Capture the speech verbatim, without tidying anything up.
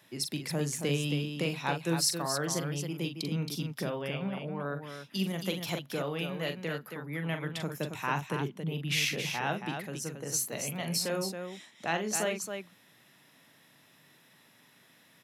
is because they they have those scars and maybe they didn't keep going, or even if they kept going, that their career never took the path that it maybe should have because of this thing. And so that is like